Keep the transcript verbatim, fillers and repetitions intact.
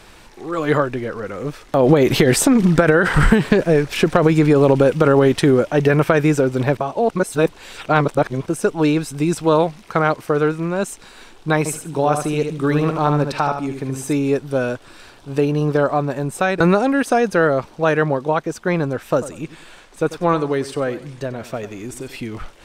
really hard to get rid of. Oh wait, here's some better. I should probably give you a little bit better way to identify these other than have oh mistake. I'm opposite leaves. These will come out further than this. Nice glossy green on the top. You can see the veining there on the inside, and the undersides are a lighter, more glaucous green, and they're fuzzy. So that's one of the ways to identify these if you